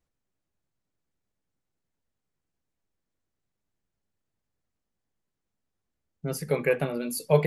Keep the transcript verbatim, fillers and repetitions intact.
No se concretan las ventas. Ok,